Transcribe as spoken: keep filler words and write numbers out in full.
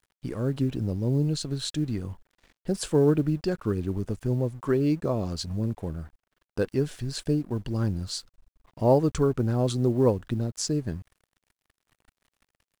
he argued in the loneliness of his studio, henceforward to be decorated with a film of gray gauze in one corner, that if his fate were blindness, all the Torpenhows in the world could not save him.